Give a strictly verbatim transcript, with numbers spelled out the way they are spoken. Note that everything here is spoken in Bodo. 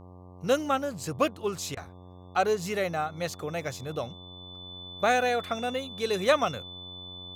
नों मानो जोबोद अलसिया आरो जिरायना मेचखौ नायगासिनो दं? बायह्रायाव थांनानै गेलेहैया मानो?